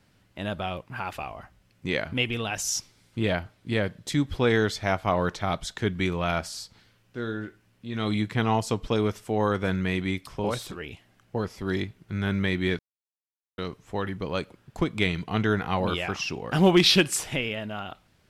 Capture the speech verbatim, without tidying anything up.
in about half hour. Yeah. Maybe less. Yeah. Yeah. Two players, half hour tops, could be less. There, you know, you can also play with four, then maybe close. Or three. Or three. And then maybe it's forty, but like quick game, under an hour yeah. for sure. And what we should say, and uh,